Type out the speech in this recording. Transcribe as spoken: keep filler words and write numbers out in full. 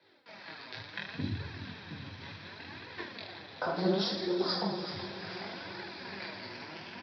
Как задушить лягушку?